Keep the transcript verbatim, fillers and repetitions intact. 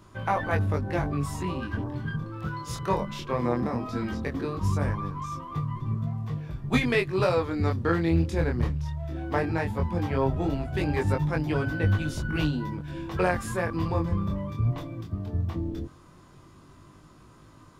out like forgotten seed, scorched on the mountains echoed silence. We make love in the burning tenement, my knife upon your womb, fingers upon your neck, you scream, black satin woman.